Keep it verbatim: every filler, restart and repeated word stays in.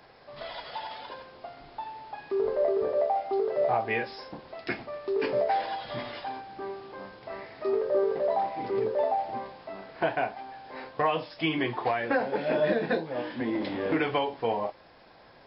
Obvious. We're all scheming quietly. Uh, who to vote for?